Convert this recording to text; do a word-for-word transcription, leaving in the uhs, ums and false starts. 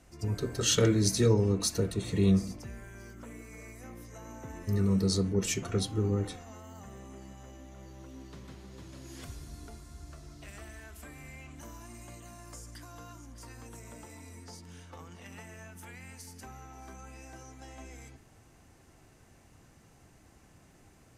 Вот эта Шалли сделала, кстати, хрень. Не надо заборчик разбивать.